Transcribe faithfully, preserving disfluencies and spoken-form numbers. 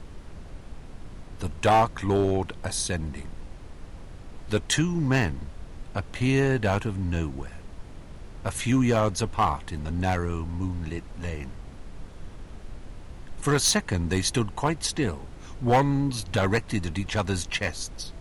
The Dark Lord ascending. The two men appeared out of nowhere, a few yards apart in the narrow moonlit lane. For a second they stood quite still, wands directed at each other's chests,